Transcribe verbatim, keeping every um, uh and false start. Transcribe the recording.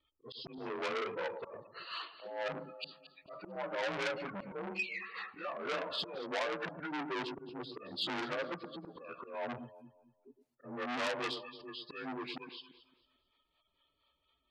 Absolutely right about that. Um, I think I know that for coach. Yeah, yeah. So why a computer-based business then? So you have the physical background, and then now this this thing which looks